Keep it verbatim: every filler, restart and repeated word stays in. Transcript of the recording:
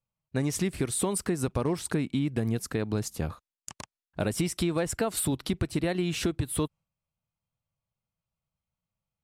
нанесли в Херсонской, Запорожской и Донецкой областях. Российские войска в сутки потеряли еще пятьсот